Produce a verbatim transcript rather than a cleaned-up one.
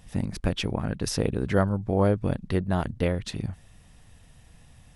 Things Pecha wanted to say to the drummer boy, but did not dare to.